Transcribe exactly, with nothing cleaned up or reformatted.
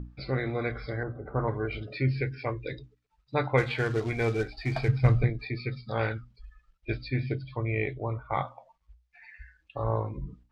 It's running Linux, so I have the kernel version two six something. Not quite sure, but we know that it's two six something, two six nine, just two six twenty-eight, one hop. Um,